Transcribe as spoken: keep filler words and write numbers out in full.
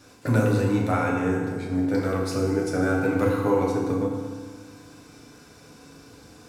narození Páně, takže my ten rok slavíme celé a ten vrchol vlastně toho